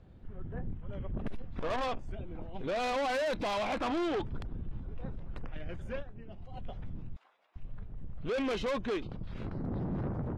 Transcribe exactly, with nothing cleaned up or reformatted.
خلاص لا هو هيقطع وحياة ابوك هيهزقني لو قطع. لما شوكي